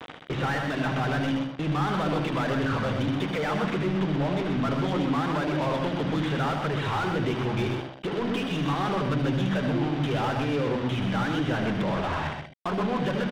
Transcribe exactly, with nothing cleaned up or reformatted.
इस आयत में अल्लाह ताला ने ईमान वालों के बारे में खबर दी कि क़यामत के दिन तुम मोमिन मर्दों और ईमान वाली औरतों को पुलसिरात पर इस हाल में देखोगे कि उनके ईमान और बंदगी का नूर उनके आगे और उनकी दाईं जानिब दौड़ रहा है और वो जन्नत